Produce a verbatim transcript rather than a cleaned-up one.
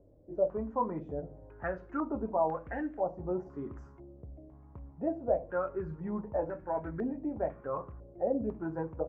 piece of information has true to the power n possible states. This vector is viewed as a probability vector and represents the